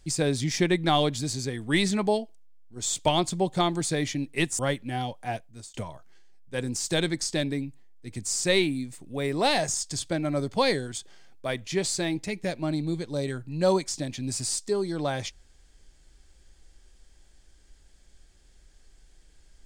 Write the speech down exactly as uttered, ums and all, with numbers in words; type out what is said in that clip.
He says, you should acknowledge this is a reasonable, responsible conversation. It's right now at the Star. That instead of extending, they could save way less to spend on other players by just saying, take that money, move it later, no extension. This is still your last